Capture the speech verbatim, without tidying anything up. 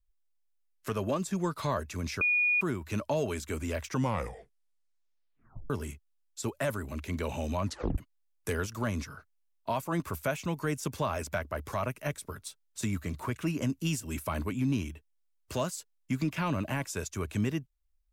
For the ones who work hard to ensure crew can always go the extra mile. Early, so everyone can go home on time. There's Grainger, offering professional-grade supplies backed by product experts so you can quickly and easily find what you need. Plus, you can count on access to a committed